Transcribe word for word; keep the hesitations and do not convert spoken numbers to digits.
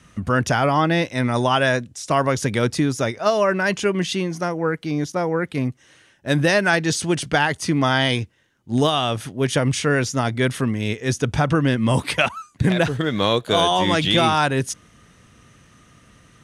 burnt out on it. And a lot of Starbucks I go to is like, oh, our nitro machine's not working. It's not working. And then I just switch back to my love, which I'm sure is not good for me, is the peppermint mocha. Peppermint mocha. Oh, dude, my geez. God. It's